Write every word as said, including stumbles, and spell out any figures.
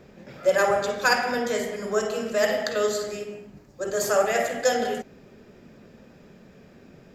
that our department has been working very closely with the South African